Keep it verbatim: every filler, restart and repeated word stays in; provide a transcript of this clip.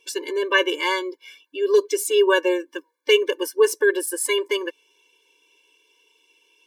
person. And then by the end, you look to see whether the thing that was whispered is the same thing that